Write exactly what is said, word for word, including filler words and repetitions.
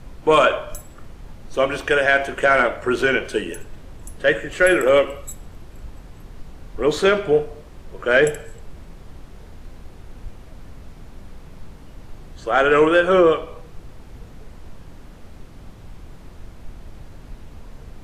But, so I'm just going to have to kind of present it to you. Take your trailer hook, real simple, okay? Slide it over that hook.